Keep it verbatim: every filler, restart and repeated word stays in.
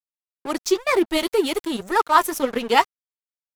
ஒரு சின்ன ரிப்பேருக்கு எதுக்கு இவ்ளோ காசு சொல்றீங்க?